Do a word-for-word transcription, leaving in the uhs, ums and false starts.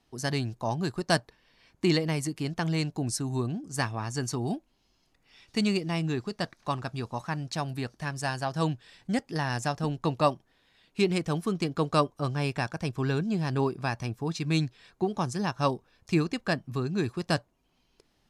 gia đình có người khuyết tật. Tỷ lệ này dự kiến tăng lên cùng xu hướng già hóa dân số. Thế nhưng hiện nay người khuyết tật còn gặp nhiều khó khăn trong việc tham gia giao thông, nhất là giao thông công cộng. Hiện hệ thống phương tiện công cộng ở ngay cả các thành phố lớn như Hà Nội và thành phố Hồ Chí Minh cũng còn rất lạc hậu, thiếu tiếp cận với người khuyết tật.